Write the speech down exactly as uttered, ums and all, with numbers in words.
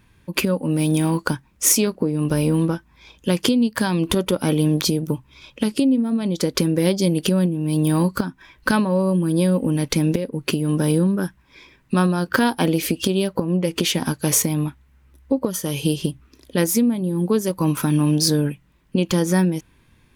ukiwa umenyooka, sio kuyumba yumba. Lakini kama mtoto alimjibu, lakini mama, nitatembeaje nikiwa nimenyooka kama wewe mwenyewe unatembea ukiyumba yumba? Mama Kaa alifikiria kwa muda kisha akasema, uko sahihi. Lazima niongoze kwa mfano mzuri. Nitazame.